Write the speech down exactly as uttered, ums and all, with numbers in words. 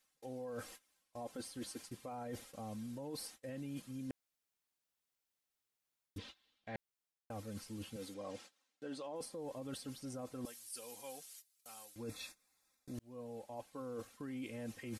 or Office three sixty-five. Um, most any email operating solution as well. There's also other services out there like Zoho, uh, which will offer free and paid